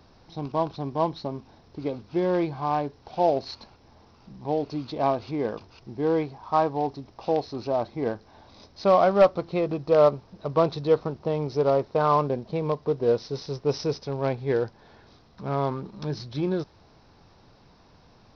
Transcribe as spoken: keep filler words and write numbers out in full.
some bumps and bumps them to get very high pulsed voltage out here. Very high voltage pulses out here. So I replicated uh, a bunch of different things that I found and came up with this. This is the system right here. Um, it's Gina's